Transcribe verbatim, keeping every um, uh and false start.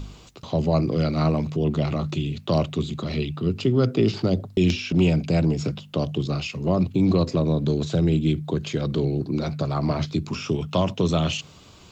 ha van olyan állampolgár, aki tartozik a helyi költségvetésnek, és milyen természetű tartozása van, ingatlanadó, személygépkocsi adó, nem talán más típusú tartozás.